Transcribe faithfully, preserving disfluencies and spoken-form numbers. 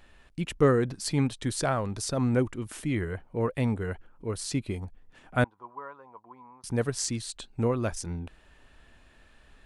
Each bird seemed to sound some note of fear or anger or seeking, and the whirling of wings never ceased nor lessened.